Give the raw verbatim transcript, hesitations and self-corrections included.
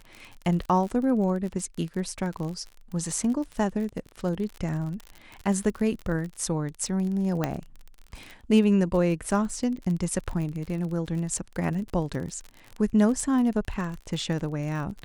and all the reward of his eager struggles was a single feather that floated down as the great bird soared serenely away, leaving the boy exhausted and disappointed in a wilderness of granite boulders, with no sign of a path to show the way out.